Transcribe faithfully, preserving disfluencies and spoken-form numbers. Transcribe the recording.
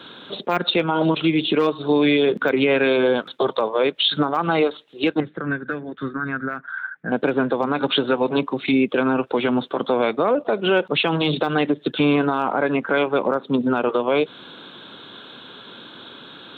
Wsparcie ma umożliwić rozwój kariery sportowej. Przyznawane jest z jednej strony w dowód uznania dla prezentowanego przez zawodników i trenerów poziomu sportowego, ale także osiągnięć w danej dyscyplinie na arenie krajowej oraz międzynarodowej.